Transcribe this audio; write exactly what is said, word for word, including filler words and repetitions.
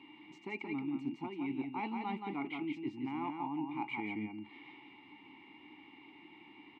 Let's take a moment to tell you that Island Life Productions is now on Patreon.